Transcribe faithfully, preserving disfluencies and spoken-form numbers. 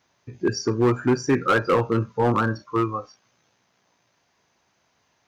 Es ist sowohl flüssig als auch in Form eines Pulvers.